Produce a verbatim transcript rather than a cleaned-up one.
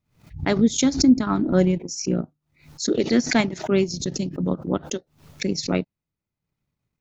I was just in town earlier this year, so it is kind of crazy to think about what took place right.